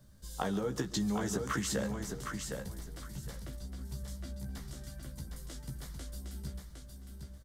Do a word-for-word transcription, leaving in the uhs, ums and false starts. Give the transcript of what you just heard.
I load the denoiser preset. preset.